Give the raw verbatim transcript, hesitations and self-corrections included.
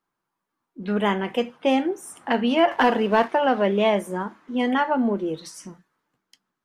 Durant aquest temps havia arribat a la vellesa i anava a morir-se.